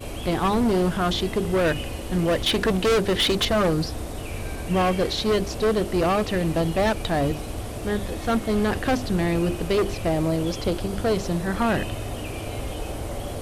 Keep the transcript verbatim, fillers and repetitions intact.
They all knew how she could work, and what she could give if she chose, while that she had stood at the altar and been baptized meant that something not customary with the Bates family was taking place in her heart.